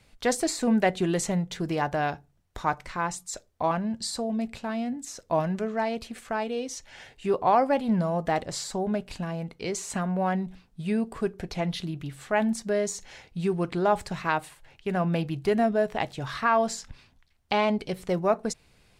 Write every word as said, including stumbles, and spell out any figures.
Just assume that you listen to the other podcasts on soulmate clients on Variety Fridays. You already know that a soulmate client is someone you could potentially be friends with, you would love to have, you know, maybe dinner with at your house. And if they work with